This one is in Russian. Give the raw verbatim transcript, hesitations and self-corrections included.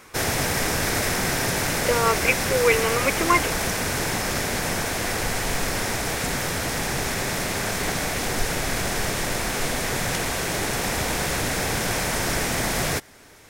Да, прикольно. Но математика...